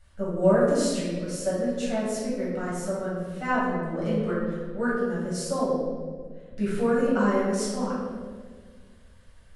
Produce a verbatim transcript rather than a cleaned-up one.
The war of the street was suddenly transfigured by some unfathomable inward working of his soul, before the eye of his flock.